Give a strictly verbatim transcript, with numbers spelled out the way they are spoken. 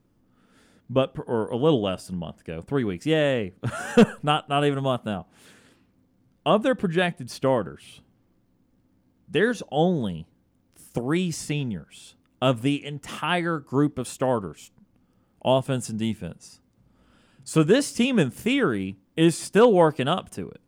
but or a little less than a month ago. Three weeks. Yay. not, not even a month now. Of their projected starters, there's only three seniors of the entire group of starters, offense and defense. So this team, in theory, is still working up to it.